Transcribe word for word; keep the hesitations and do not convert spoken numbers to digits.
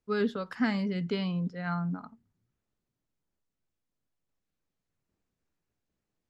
不会说看一些电影这样的。